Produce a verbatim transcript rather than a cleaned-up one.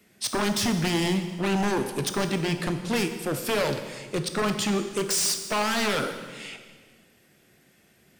It's going to be removed. It's going to be complete, fulfilled. It's going to expire.